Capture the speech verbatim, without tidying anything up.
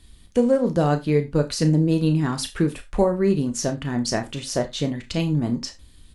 The little dog-eared books in the meeting house proved poor reading sometimes after such entertainment.